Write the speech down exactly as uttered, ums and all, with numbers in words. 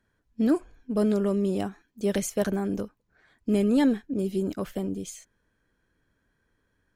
Nu, bonulo mia, diris Fernando, neniam mi vin ofendis.